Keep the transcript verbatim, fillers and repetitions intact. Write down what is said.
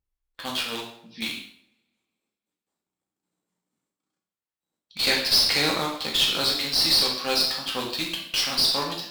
Control V. We have the scale architecture as you can see, so press Control T to transform it